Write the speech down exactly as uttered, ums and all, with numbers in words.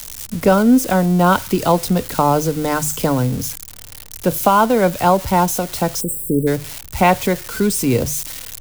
Guns are not the ultimate cause of mass killings. The father of El Paso, Texas shooter Patrick Crusius